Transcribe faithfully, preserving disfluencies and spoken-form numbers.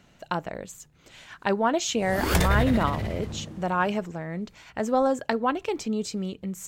others. I want to share my knowledge that I have learned, as well as I want to continue to meet and